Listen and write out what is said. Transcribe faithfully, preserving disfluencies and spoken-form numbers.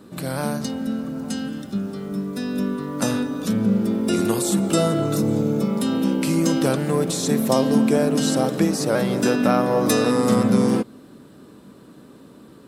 Uh, e o nosso plano, que ontem à noite cê falou, quero saber se ainda tá rolando.